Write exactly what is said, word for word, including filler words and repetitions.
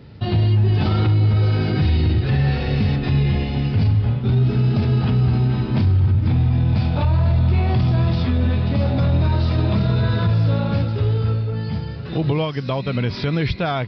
O blog Dalton Americano está